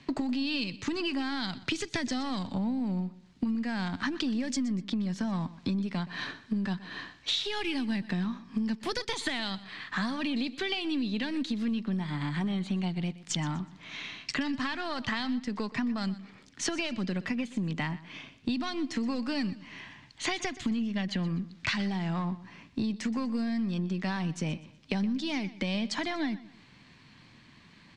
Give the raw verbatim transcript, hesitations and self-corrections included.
곡이 분위기가 비슷하죠. 오, 뭔가 함께 이어지는 느낌이어서 인디가 뭔가 희열이라고 할까요? 뭔가 뿌듯했어요. 아, 우리 리플레이님이 이런 기분이구나 하는 생각을 했죠. 그럼 바로 다음 두 곡 한번 소개해 보도록 하겠습니다. 이번 두 곡은 살짝 분위기가 좀 달라요. 이 두 곡은 옌디가 이제 연기할 때, 촬영할